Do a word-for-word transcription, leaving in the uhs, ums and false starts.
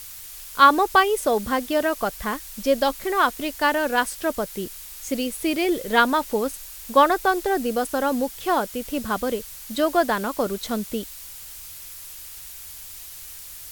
ଆମ ପାଇଁ ସୌଭାଗ୍ୟର କଥା ଯେ ଦକ୍ଷିଣ ଆଫ୍ରିକାର ରାଷ୍ଟ୍ରପତି ଶ୍ରୀ ସିରିଲ୍ ରାମାଫୋସ୍ ଗଣତନ୍ତ୍ର ଦିବସର ମୁଖ୍ୟ ଅତିଥି ଭାବରେ ଯୋଗଦାନ କରୁଛନ୍ତି ।